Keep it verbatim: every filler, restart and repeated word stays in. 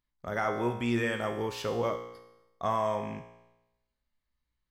Like, I will be there and I will show up. Um,